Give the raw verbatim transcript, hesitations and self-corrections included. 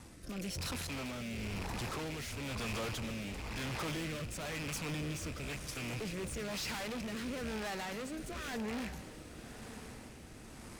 man sich treffen. Wenn man die komisch findet, dann sollte man dem Kollegen auch zeigen, dass man ihn nicht so korrekt findet. Ich will es dir wahrscheinlich nachher, wenn wir alleine sind, sagen.